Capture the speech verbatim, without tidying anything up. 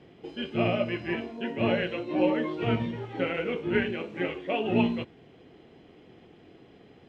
Si sami visti guide a cuore slem, che lo sveglia per scialonga.